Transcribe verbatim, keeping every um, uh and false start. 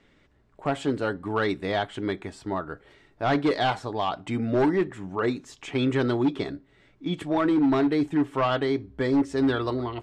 Questions are great. They actually make us smarter. I get asked a lot, do mortgage rates change on the weekend? Each morning, Monday through Friday, banks and their loan